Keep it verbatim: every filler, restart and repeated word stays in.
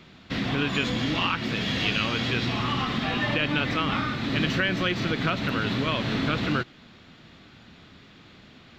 because it just locks it, you know, it's just dead nuts on. And it translates to the customer as well, because the customer